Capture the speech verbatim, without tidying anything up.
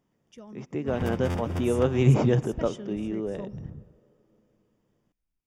We still got another forty over minutes just to talk to you eh.